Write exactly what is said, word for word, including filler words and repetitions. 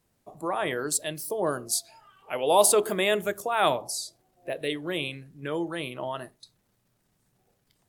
briars and thorns. I will also command the clouds, that they rain no rain on it.